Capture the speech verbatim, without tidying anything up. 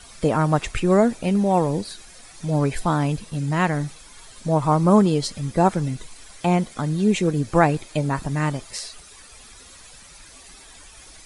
They are much purer in morals, more refined in matter, more harmonious in government, and unusually bright in mathematics.